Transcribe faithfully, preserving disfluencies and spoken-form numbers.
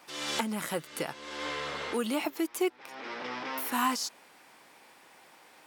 أنا أخذته ولعبتك فاش